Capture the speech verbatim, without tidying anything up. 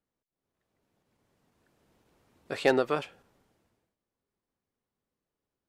A cheannaimh air?